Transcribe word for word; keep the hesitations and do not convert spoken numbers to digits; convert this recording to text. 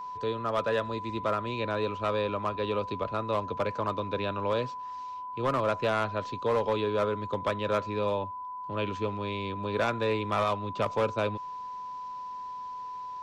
Estoy en una batalla muy difícil para mí, que nadie lo sabe lo mal que yo lo estoy pasando, aunque parezca una tontería, no lo es. Y bueno, gracias al psicólogo y hoy a ver mis compañeros ha sido una ilusión muy, muy grande y me ha dado mucha fuerza y